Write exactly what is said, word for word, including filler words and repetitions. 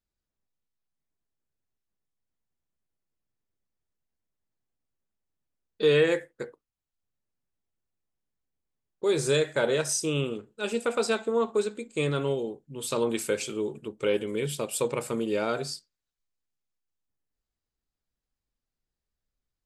É, pois é, cara, é assim. A gente vai fazer aqui uma coisa pequena no, no salão de festa do, do prédio mesmo, sabe? Só para familiares.